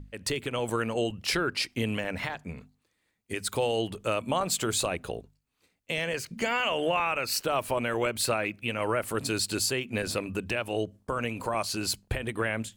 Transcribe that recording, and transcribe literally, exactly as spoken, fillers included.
had taken over an old church in Manhattan. It's called uh, Monster Cycle. And it's got a lot of stuff on their website, you know, references to Satanism, the devil, burning crosses, pentagrams.